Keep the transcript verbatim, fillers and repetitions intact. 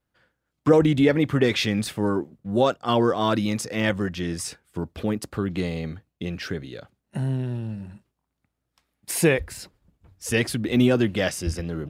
Brody, do you have any predictions for what our audience averages for points per game in trivia? Mm, six. Six? Any other guesses in the